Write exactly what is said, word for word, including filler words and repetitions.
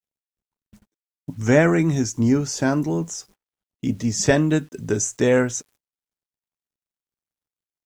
Wearing his new sandals, he descended the stairs.